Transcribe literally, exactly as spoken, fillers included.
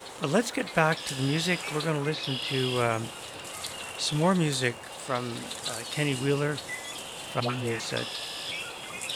But let's get back to the music. We're going to listen to um, some more music from uh, Kenny Wheeler from his uh,